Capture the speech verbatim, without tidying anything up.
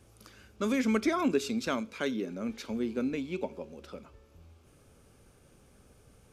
那为什么这样的形象它也能成为一个内衣广告模特呢？